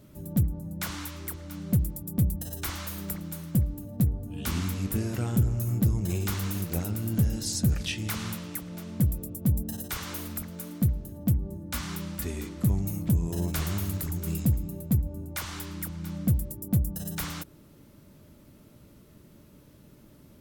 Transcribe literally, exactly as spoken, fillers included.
Liberandomi dall'esserci, decomponendomi,